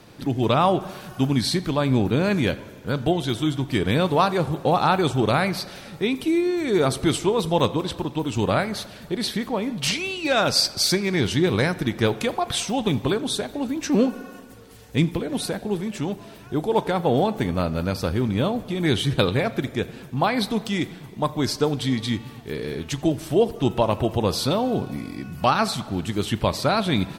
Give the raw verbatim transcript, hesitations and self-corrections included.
rural do município lá em Urânia, né, Bom Jesus do Querendo, área, áreas rurais em que as pessoas, moradores, produtores rurais, eles ficam aí dias sem energia elétrica, o que é um absurdo em pleno século vinte e um. Em pleno século vinte e um. Eu colocava ontem na, na, nessa reunião que energia elétrica, mais do que uma questão de, de, de conforto para a população, básico, diga-se de passagem,